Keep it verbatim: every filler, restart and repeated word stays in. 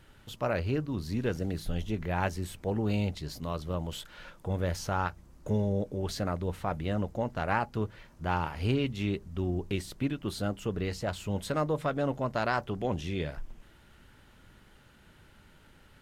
para reduzir as emissões de gases poluentes. Nós vamos conversar com o senador Fabiano Contarato, da Rede do Espírito Santo, sobre esse assunto. Senador Fabiano Contarato, bom dia.